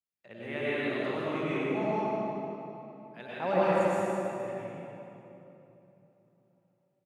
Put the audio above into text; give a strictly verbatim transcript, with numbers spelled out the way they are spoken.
اللي هي الأطفال اللي بيروحوا الحواجز، فاهمني؟